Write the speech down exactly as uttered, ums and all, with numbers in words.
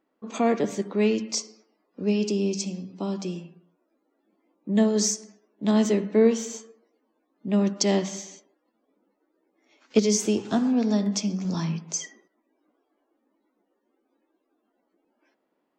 part of the great radiating body, knows neither birth nor death. It is the unrelenting light.